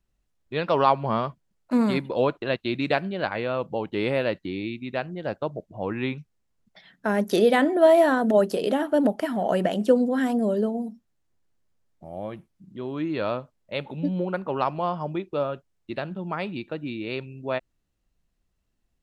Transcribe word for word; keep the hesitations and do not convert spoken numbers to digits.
Đi đánh cầu lông hả? Chị Ừ. ủa là chị đi đánh với lại ờ, bồ chị hay là chị đi đánh với lại có một hội riêng? À, chị đi đánh với ờ, bồ chị đó, với một cái hội bạn chung của hai người luôn. Ồ, vui vậy. Em cũng muốn đánh cầu lông á, không biết ờ, chị đánh thứ mấy gì, có gì em qua